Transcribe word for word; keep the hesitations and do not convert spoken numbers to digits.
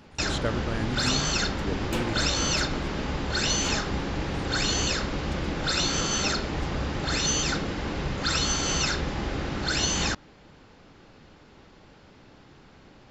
discovered by anyone?